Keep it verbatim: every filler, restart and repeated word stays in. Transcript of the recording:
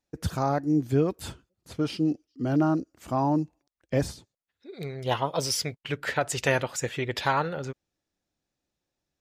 getragen wird zwischen Männern, Frauen, es? Ja, also zum Glück hat sich da ja doch sehr viel getan. Also